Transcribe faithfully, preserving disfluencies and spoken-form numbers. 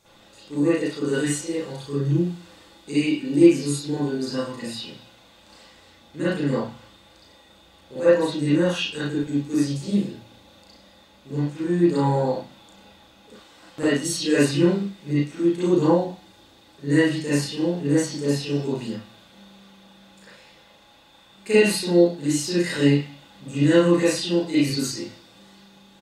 pouvait être dressée entre nous et l'exaucement de nos invocations. Maintenant, on va dans une démarche un peu plus positive, non plus dans la dissuasion, mais plutôt dans l'invitation, l'incitation au bien. Quels sont les secrets d'une invocation exaucée?